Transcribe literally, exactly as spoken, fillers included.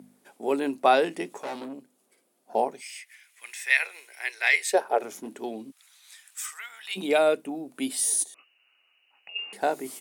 wollen balde kommen. Horch, von fern ein leiser Harfenton. Frühling, ja, du bist. Hab ich